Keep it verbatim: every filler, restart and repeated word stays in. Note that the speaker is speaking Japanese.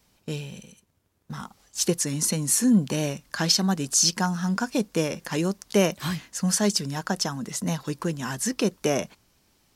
えー、まあ私鉄沿線に住んで会社までいちじかんはんかけて通って、はい、その最中に赤ちゃんをですね保育園に預けて